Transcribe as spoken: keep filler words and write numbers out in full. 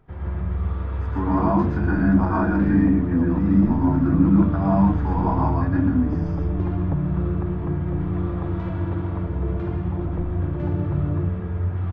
Throughout the entire day, we will be on the lookout for our enemies.